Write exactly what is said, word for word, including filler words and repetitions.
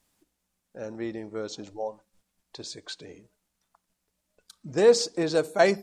and reading verses one to sixteen. This is a faithful